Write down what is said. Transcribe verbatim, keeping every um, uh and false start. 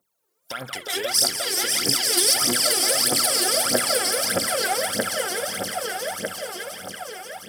Danke, Chris.